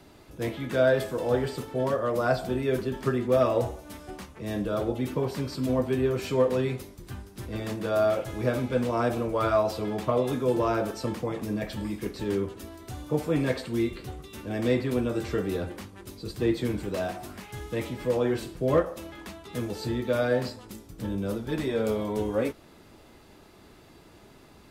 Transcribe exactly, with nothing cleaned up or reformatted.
Thank you guys for all your support. Our last video did pretty well, and uh, we'll be posting some more videos shortly. And uh, we haven't been live in a while, so we'll probably go live at some point in the next week or two. Hopefully next week, and I may do another trivia. So stay tuned for that. Thank you for all your support, and we'll see you guys in another video, right?